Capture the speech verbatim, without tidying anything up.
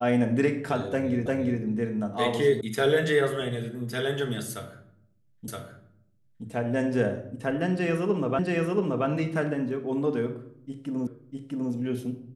Aynen direkt kalpten girden Ee, girdim derinden. Peki Ağustos. İtalyanca yazmayı ne dedin? İtalyanca mı yazsak? Yazsak. İtalyanca. İtalyanca yazalım da bence yazalım da bende İtalyanca yok. Onda da yok. İlk yılımız, ilk yılımız biliyorsun.